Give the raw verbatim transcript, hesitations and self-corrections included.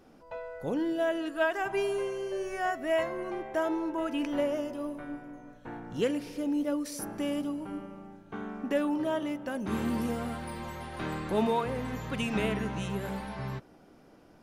Con la algarabía de un tamborilero y el gemir austero de una letanía, como el primer día